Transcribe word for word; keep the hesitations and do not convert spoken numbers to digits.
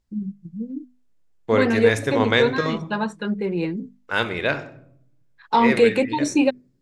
Ujú. Porque Bueno, en yo creo este que mi zona está momento, bastante bien. ah, mira, eh, muy Aunque, ¿qué tal bien. si